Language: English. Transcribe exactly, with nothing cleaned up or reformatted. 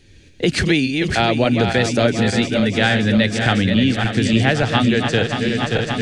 It could be uh, one of the best openers in the game in the next coming years because he has a hunger to... to